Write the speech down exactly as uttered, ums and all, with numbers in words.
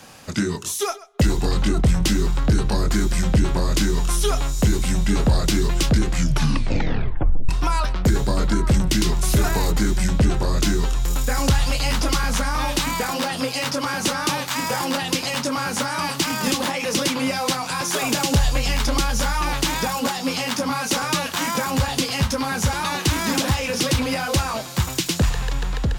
I dip. Dip, I dip, you dip. Dip, I dip, you dip, I dip. Dip, you dip, I dip. Dip, you dip. Dip, I dip, you dip. Dip, I dip, you dip, I dip. Don't let me into my zone. Don't let me into my zone. Don't let me into my zone. You haters, leave me alone. I say don't let me into my zone. Don't let me into my zone. Don't let me into my zone. You haters, leave me alone.